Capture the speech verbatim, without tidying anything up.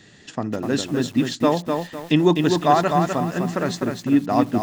vandalisme, diefstal en ook beskadiging van infrastruktuur daartoe